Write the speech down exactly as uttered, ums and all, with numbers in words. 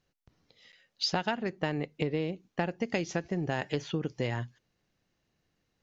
Sagarretan ere tarteka izaten da ezurtea.